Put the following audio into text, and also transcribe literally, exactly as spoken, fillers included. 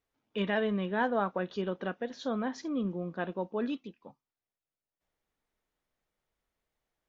Era denegado a cualquier otra persona sin ningún cargo político.